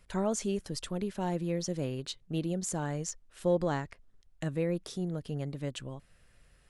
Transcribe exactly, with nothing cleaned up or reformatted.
Charles Heath was twenty-five years of age, medium size, full black, a very keen-looking individual.